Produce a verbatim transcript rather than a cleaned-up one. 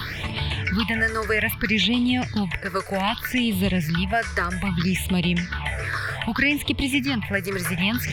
Выдано новое распоряжение об эвакуации из-за разлива дамбы в Лисмари. Украинский президент Владимир Зеленский